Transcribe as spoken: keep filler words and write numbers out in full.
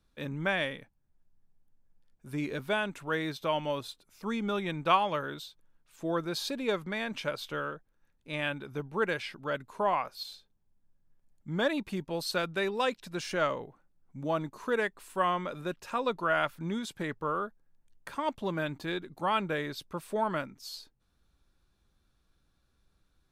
in May. The event raised almost three million dollars for the City of Manchester and the British Red Cross. Many people said they liked the show. One critic from the Telegraph newspaper complimented Grande's performance.